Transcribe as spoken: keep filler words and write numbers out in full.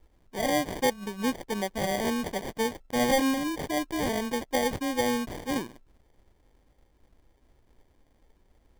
أخذ مثلا تستفسر من فتن تستفسر